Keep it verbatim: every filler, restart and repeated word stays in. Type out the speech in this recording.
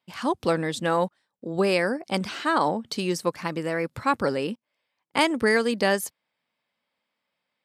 help learners know where and how to use vocabulary properly, and rarely does